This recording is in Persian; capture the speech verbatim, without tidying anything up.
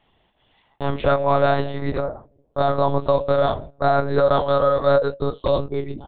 امشب حال عجیبی دارم. فردا مسافرم. برمیدارم قراره بعد دو سال ببینم.